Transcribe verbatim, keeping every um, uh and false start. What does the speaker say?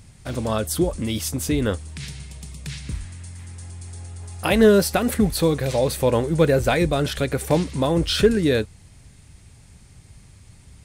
einfach mal zur nächsten Szene. Eine Stuntflugzeug-Herausforderung über der Seilbahnstrecke vom Mount Chiliad.